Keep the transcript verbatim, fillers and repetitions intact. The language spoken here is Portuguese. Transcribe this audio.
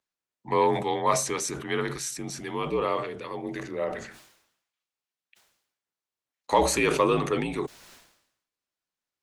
Bom, bom. Nossa, eu, a primeira vez que eu assisti no cinema eu adorava, eu dava muita risada, cara. Qual que você ia falando pra mim? Que eu...